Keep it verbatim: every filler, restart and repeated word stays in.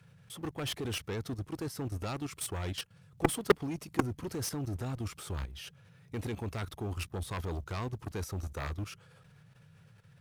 sobre quaisquer aspecto de proteção de dados pessoais, consulta política de proteção de dados pessoais. Entre em contacto com o responsável local de proteção de dados